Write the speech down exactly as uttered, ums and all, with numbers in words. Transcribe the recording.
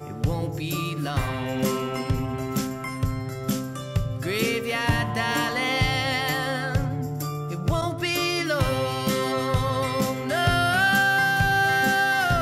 it won't be long. Graveyard darling, it won't be long.